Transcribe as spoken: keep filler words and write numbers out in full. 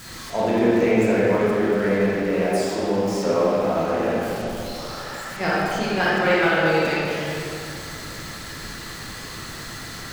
all the good things that are going through your brain every day at school. So, uh, yeah. Yeah, keep that brain on moving.